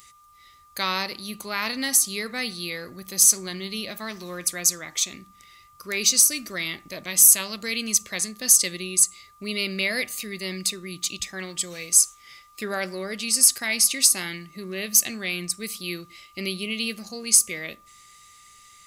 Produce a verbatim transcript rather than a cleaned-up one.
God, you gladden us year by year with the solemnity of our Lord's resurrection. Graciously grant that by celebrating these present festivities, we may merit through them to reach eternal joys. Through our Lord Jesus Christ, your Son, who lives and reigns with you in the unity of the Holy Spirit,